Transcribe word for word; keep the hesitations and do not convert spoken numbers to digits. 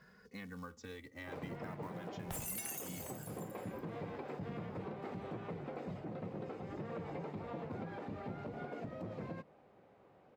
Andrew Mertig and the aforementioned Maggie.